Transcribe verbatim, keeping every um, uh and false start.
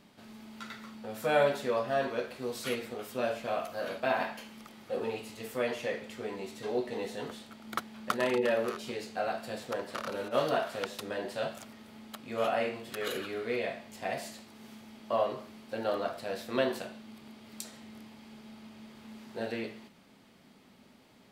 Referring to your handbook, you'll see from the flowchart at the back that we need to differentiate between these two organisms. And now you know which is a lactose fermenter and a non-lactose fermenter. You are able to do a urea test on the non-lactose fermenter. Now the